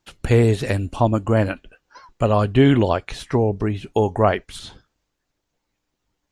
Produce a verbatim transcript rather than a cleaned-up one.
pears and pomegranate, but I do like strawberries or grapes.